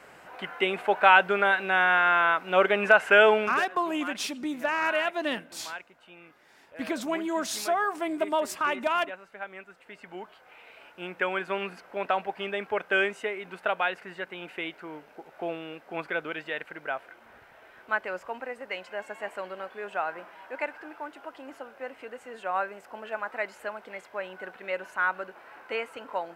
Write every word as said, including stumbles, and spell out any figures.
que tem focado na, na, na organização. I believe it should be that evident. Marketing, because when you're serving the Most High God, essas ferramentas de Facebook, então eles vão nos contar um pouquinho da importância e dos trabalhos que eles já têm feito com, com os criadores de Hereford e Braford. Matheus, como presidente da Associação do Núcleo Jovem, eu quero que tu me conte um pouquinho sobre o perfil desses jovens, como já é uma tradição aqui na Expo Inter, o primeiro sábado, ter esse encontro.